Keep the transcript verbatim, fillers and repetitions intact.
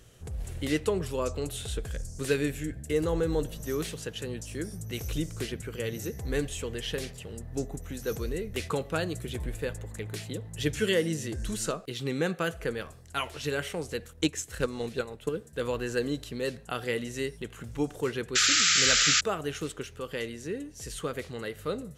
Il est temps que je vous raconte ce secret. Vous avez vu énormément de vidéos sur cette chaîne YouTube, des clips que j'ai pu réaliser, même sur des chaînes qui ont beaucoup plus d'abonnés, des campagnes que j'ai pu faire pour quelques clients. J'ai pu réaliser tout ça et je n'ai même pas de caméra. Alors j'ai la chance d'être extrêmement bien entouré, d'avoir des amis qui m'aident à réaliser les plus beaux projets possibles, mais la plupart des choses que je peux réaliser, c'est soit avec mon iPhone,